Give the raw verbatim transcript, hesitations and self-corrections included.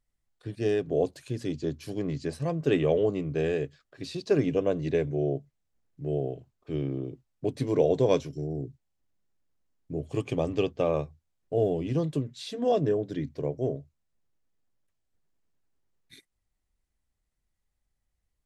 그게 뭐 어떻게 해서 이제 죽은 이제 사람들의 영혼인데 그게 실제로 일어난 일에 뭐 뭐 그 모티브를 얻어가지고 뭐 그렇게 만들었다. 어 이런 좀 심오한 내용들이 있더라고.